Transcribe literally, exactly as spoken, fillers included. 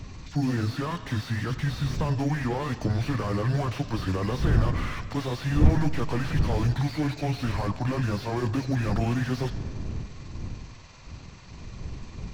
Prudencia, que sigue aquí estando viva, de cómo será el almuerzo, pues será la cena, pues ha sido lo que ha calificado incluso el concejal por la Alianza Verde, Julián Rodríguez.